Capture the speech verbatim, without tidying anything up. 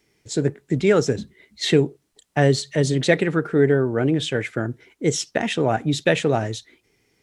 So the, the deal is this. So as, as an executive recruiter running a search firm, it's specialized. You specialize